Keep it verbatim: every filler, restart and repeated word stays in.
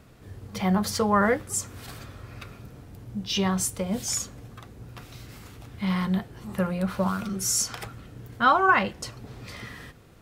Ten of Swords, Justice, and Three of Wands. All right.